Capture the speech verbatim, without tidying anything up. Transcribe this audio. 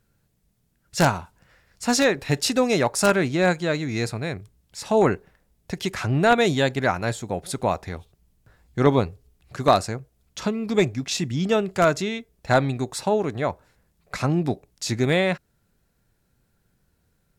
자, 사실 대치동의 역사를 이야기하기 위해서는 서울, 특히 강남의 이야기를 안 할 수가 없을 것 같아요. 여러분, 그거 아세요? 천구백육십이 년까지 대한민국 서울은요, 강북, 지금의